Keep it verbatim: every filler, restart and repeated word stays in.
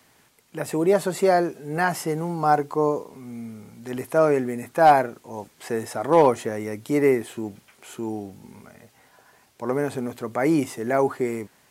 La seguridad social nace en un marco mmm, del estado del bienestar, o se desarrolla y adquiere su, su eh, por lo menos en nuestro país, el auge